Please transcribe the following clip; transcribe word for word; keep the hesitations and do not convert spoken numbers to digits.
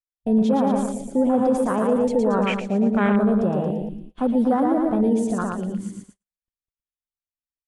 And Jess, who had decided to wash one time in a day, had begun with many stockings.